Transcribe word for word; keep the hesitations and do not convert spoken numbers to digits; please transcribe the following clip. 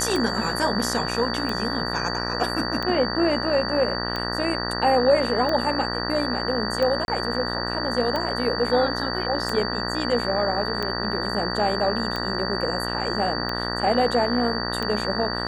技能哈、啊，在我们小时候就已经很发达了。对对对对，所以哎，我也是，然后我还买愿意买那种胶带，就是好看的胶带，就有的时候然后写笔记的时候，然后就是你比如说想粘一道例题，你就会给它裁下来嘛，裁下来粘上去的时候，